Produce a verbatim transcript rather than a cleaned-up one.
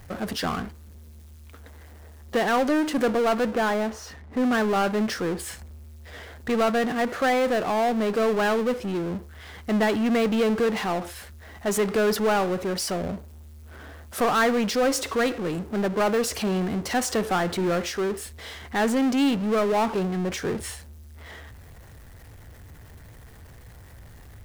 of John. The elder to the beloved Gaius, whom I love in truth. Beloved, I pray that all may go well with you, and that you may be in good health, as it goes well with your soul. For I rejoiced greatly when the brothers came and testified to your truth, as indeed you are walking in the truth.